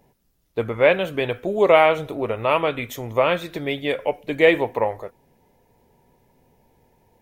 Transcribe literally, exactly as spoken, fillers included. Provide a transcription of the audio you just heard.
De bewenners binne poerrazend oer de namme dy't sûnt woansdeitemiddei op de gevel pronket.